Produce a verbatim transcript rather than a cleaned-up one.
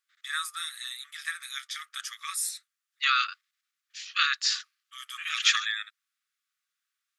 Biraz da e, İngiltere'de ırkçılık da çok az. Ya evet. Duydum ya yani.